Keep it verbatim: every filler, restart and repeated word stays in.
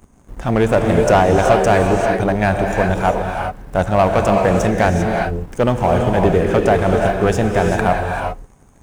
ทางบริษัทเห็นใจและเข้าใจลูกพนักงานทุกคนนะครับแต่ทางเราก็จำเป็นเช่นกันก็ต้องขอให้คุณอดิเดชเข้าใจทางบริษัทด้วยเช่นกันนะครับ